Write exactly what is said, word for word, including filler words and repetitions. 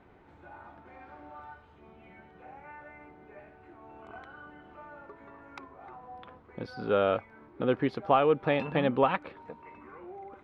I've been watching you, that ain't that cool. I'm your buckaroo. I wanna be This is uh, another piece of plywood paint, painted black.